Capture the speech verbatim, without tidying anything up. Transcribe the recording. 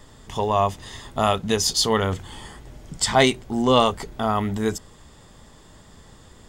pull off uh, this sort of tight look um, that's